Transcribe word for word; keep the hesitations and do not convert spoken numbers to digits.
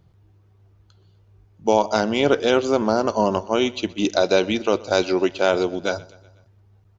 با امیر عرض منع آنهایی که بیادبی را تجربه کرده بودند